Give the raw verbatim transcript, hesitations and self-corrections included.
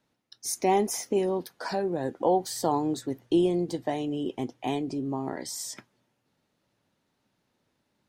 Stansfield co-wrote all songs with Ian Devaney and Andy Morris.